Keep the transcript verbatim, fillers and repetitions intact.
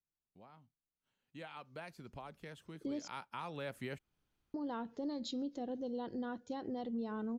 Wow. Yeah, back to the podcast quickly. I, I left yesterday. Simulate nel cimitero della Natia Nerviano.